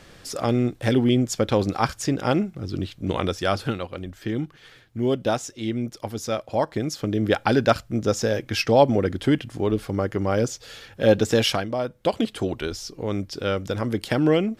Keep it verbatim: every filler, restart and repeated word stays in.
an Halloween zweitausendachtzehn an, also nicht nur an das Jahr, sondern auch an den Film. Nur, dass eben Officer Hawkins, von dem wir alle dachten, dass er gestorben oder getötet wurde von Michael Myers, äh, dass er scheinbar doch nicht tot ist. Und äh, dann haben wir Cameron,